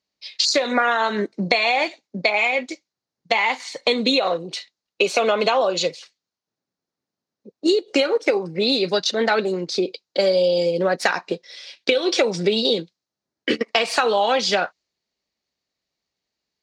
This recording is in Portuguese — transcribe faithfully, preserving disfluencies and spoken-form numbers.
Chama Bed Bed Bath and Beyond. Esse é o nome da loja. E pelo que eu vi, vou te mandar o link, eh, no WhatsApp. Pelo que eu vi, essa loja